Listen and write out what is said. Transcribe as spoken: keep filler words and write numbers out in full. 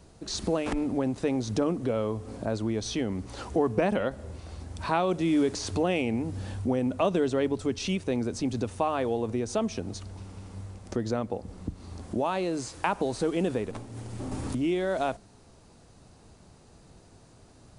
Explain when things don't go as we assume? Or better, how do you explain when others are able to achieve things that seem to defy all of the assumptions? For example, why is Apple so innovative? Year after